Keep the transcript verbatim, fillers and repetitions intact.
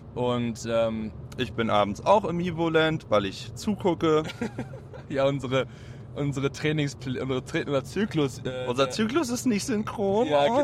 Und ähm, ich bin abends auch im Evoland, weil ich zugucke. Ja, unsere, unsere Trainings... Unsere Tra- unser Zyklus... Äh, unser Zyklus ist nicht synchron. Ja,